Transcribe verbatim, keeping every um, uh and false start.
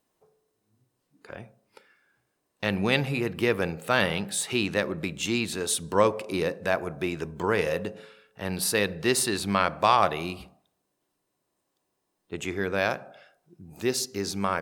Okay. And when he had given thanks, he, that would be Jesus, broke it, that would be the bread, and said, "This is my body." Did you hear that? This is my